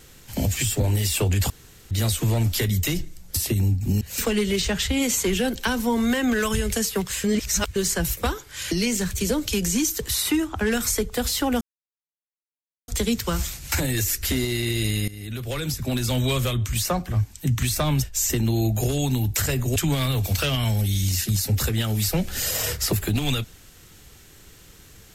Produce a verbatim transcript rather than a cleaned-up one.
En plus, on est sur du travail bien souvent de qualité. C'est une... Il faut aller les chercher, ces jeunes, avant même l'orientation. Les ne savent pas les artisans qui existent sur leur secteur, sur leur territoire. Et ce qui est le problème, c'est qu'on les envoie vers le plus simple. Et le plus simple, c'est nos gros, nos très gros. Tout, hein. Au contraire, hein, ils, ils sont très bien où ils sont. Sauf que nous, on a